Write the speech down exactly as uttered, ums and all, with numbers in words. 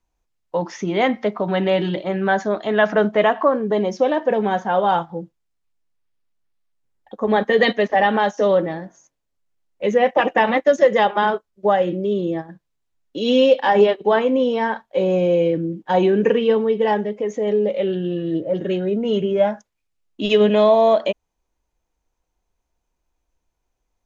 occidente, como en el, en más o- en la frontera con Venezuela, pero más abajo, como antes de empezar Amazonas. Ese departamento se llama Guainía. Y ahí en Guainía eh, hay un río muy grande que es el, el, el río Inírida. Y uno